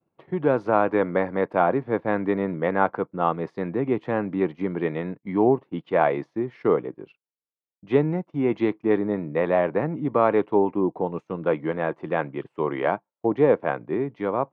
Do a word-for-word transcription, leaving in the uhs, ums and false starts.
Hüdazade Mehmet Arif Efendi'nin Menakıb-namesinde geçen bir cimrinin yoğurt hikâyesi şöyledir. Cennet yiyeceklerinin nelerden ibaret olduğu konusunda yöneltilen bir soruya, Hoca Efendi cevap